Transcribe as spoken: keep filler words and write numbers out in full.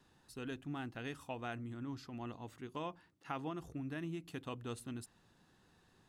ساله تو منطقه خاورمیانه و شمال آفریقا توان خوندن یک کتاب داستان